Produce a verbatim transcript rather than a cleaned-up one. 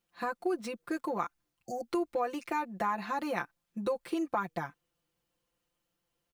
ᱦᱟᱹᱠᱩ ᱡᱤᱵᱠᱟᱹ ᱠᱚᱣᱟᱜ ᱚᱛᱳ ᱯᱚᱞᱤᱠᱟᱴ ᱫᱟᱨᱦᱟ ᱨᱮᱭᱟᱜ ᱫᱚᱠᱷᱤᱱ ᱯᱟᱦᱴᱟ।